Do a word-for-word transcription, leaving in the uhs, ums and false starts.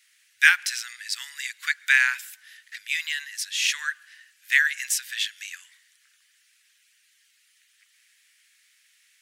Baptism is only a quick bath. Communion is a short, very insufficient meal.